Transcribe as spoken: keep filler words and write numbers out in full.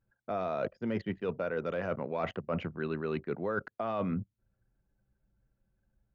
because uh, it makes me feel better that I haven't watched a bunch of really, really good work. Um,